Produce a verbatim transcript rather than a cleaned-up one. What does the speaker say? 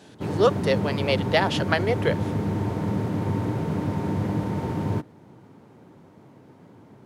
You looked at when you made a dash at my midriff.